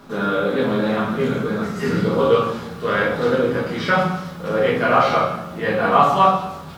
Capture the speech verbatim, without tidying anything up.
jedno je jedan primjer koji nam se sigurno dogodio, to je velika kiša, rijeka Raša je narasla